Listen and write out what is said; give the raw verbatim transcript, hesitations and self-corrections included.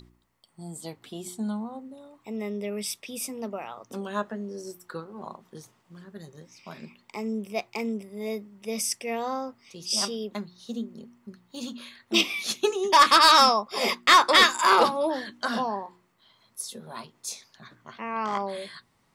Is there peace in the world now? And then there was peace in the world. And what happened to this girl? What happened to this one? And the, and the, this girl, Stacey, she... I'm, I'm hitting you. I'm hitting I'm hitting you. Ow! Ow, ow, ow! Oh. That's right. Ow.